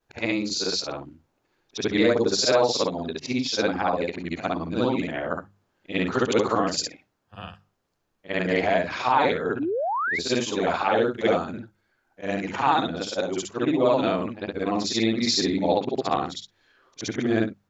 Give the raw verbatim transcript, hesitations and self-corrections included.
paying system to be able to sell someone to teach them how they can become a millionaire in cryptocurrency. Huh. And they had hired, essentially a hired gun, an economist that was pretty well known, had been on C N B C multiple times, to come in